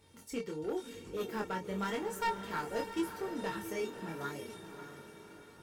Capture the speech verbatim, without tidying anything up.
සිදු වූ ඒකාබද්ධ මරණ සංඛ්‍යාව තිස් තුන් දහසයි ඉක්මවයි.